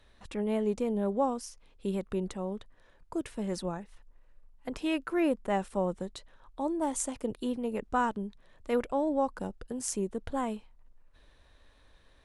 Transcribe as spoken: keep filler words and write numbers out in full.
after an early dinner was, he had been told, good for his wife, and he agreed therefore that, on their second evening at Baden, they would all walk up and see the play.